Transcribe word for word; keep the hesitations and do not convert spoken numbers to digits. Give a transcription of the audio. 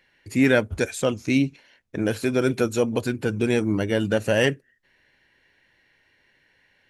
كتيرة بتحصل فيه، انك تقدر انت تظبط انت الدنيا بالمجال ده، فاهم؟